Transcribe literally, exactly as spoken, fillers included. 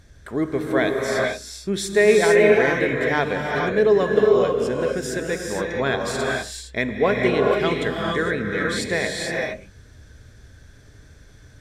Group of friends who stay at a random cabin in the middle of the woods in the Pacific Northwest, and what they encounter during their stay.